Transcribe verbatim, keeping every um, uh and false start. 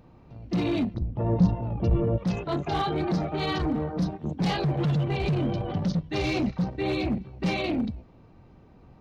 Ty sposobien zmian, spełnisz ty, ty, ty, ty.